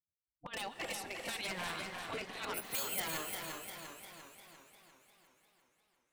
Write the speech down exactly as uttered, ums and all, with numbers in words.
Bueno, es una historia muy conocida.